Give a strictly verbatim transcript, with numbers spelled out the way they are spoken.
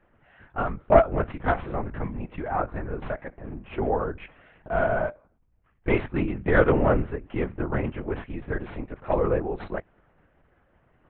Um, but once he passes on the company to Alexander the Second and George, uh, basically they're the ones that give the range of whiskeys their distinctive color labels. Like